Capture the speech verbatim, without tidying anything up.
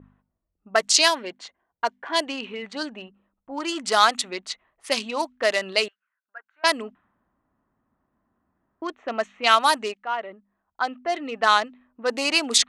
ਬੱਚਿਆਂ ਵਿੱਚ ਅੱਖਾਂ ਦੀ ਹਿਲਜੁਲ ਦੀ ਪੂਰੀ ਜਾਂਚ ਵਿੱਚ ਸਹਿਯੋਗ ਕਰਨ ਲਈ ਬੱਚਿਆਂ ਨੂੰ ਕੁਝ ਸਮੱਸਿਆਵਾਂ ਦੇ ਕਾਰਨ ਅੰਤਰ ਨਿਦਾਨ ਵਧੇਰੇ ਮੁਸ਼ਕਲ